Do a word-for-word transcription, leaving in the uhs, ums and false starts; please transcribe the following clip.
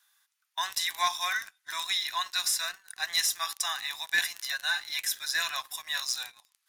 Andy Warhol, Laurie Anderson, Agnès Martin et Robert Indiana y exposèrent leurs premières œuvres.